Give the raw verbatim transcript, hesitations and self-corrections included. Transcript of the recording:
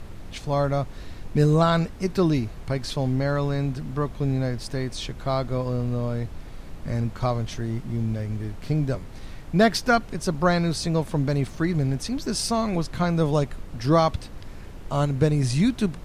Florida, Milan, Italy, Pikesville, Maryland, Brooklyn, United States, Chicago, Illinois, and Coventry, United Kingdom. Next up, it's a brand new single from Benny Friedman. It seems this song was kind of like dropped on Benny's YouTube